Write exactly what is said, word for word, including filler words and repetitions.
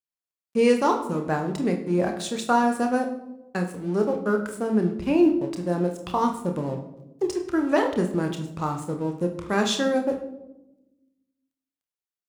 He is also bound to make the exercise of it as little irksome and painful to them as possible, and to prevent as much as possible the pressure of it